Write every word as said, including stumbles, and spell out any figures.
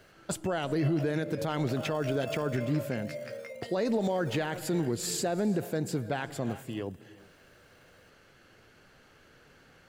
Bradley, who then at the time was in charge of that Charger defense, played Lamar Jackson with seven defensive backs on the field.